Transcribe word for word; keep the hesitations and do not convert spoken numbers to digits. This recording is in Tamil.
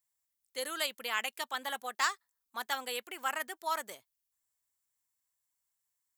தெருவுல இப்படி அடைக்க பந்தல போட்டா மத்தவங்க எப்படி வர்றது போறது?